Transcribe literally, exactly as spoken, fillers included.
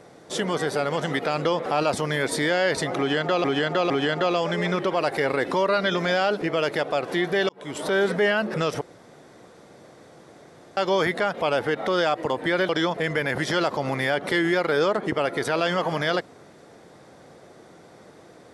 Estaremos invitando a las universidades, incluyendo a la, incluyendo a la, incluyendo a la Uniminuto, para que recorran el humedal y para que a partir de lo que ustedes vean nos pedagógica para efecto de apropiar el territorio en beneficio de la comunidad que vive alrededor y para que sea la misma comunidad la